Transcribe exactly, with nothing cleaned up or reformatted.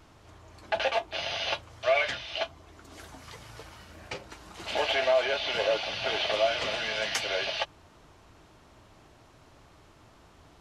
Roger. Four team out yesterday had some fish, but I haven't heard anything today.